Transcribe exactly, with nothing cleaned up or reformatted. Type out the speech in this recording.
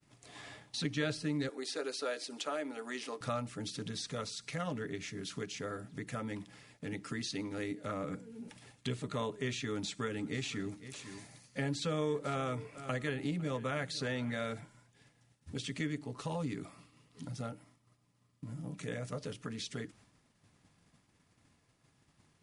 suggesting that we set aside some time in the regional conference to discuss calendar issues, which are becoming an increasingly uh, difficult issue and spreading issue. And so uh, I got an email back saying, uh, Mister Kubik will call you. I thought, okay, I thought that was pretty straight.